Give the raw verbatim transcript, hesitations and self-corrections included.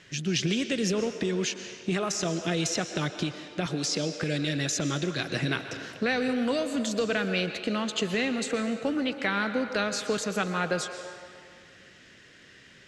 dos líderes europeus em relação a esse ataque da Rússia à Ucrânia nessa madrugada. Renata. Léo, e um novo desdobramento que nós tivemos foi um comunicado das Forças Armadas